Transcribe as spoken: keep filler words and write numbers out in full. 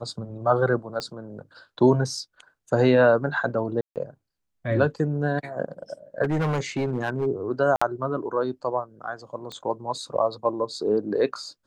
ناس من المغرب وناس من تونس، فهي منحة دولية يعني. ايوه. لكن آه، ادينا ماشيين يعني، وده على المدى القريب طبعا عايز اخلص رواد مصر وعايز اخلص الاكس